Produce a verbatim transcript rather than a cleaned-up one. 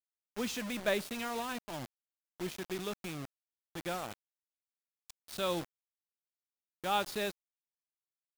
we should be basing our life on. We should be looking to God. So God says,